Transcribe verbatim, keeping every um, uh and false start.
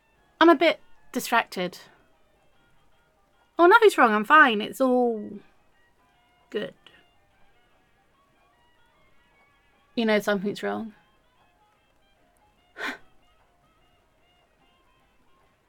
I'm a bit distracted. Oh, nothing's wrong. I'm fine. It's all good. You know something's wrong.